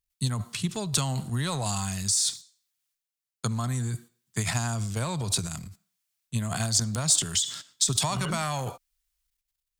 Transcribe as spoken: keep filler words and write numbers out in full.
you know, people don't realize the money that they have available to them, you know, as investors. So talk mm-hmm. about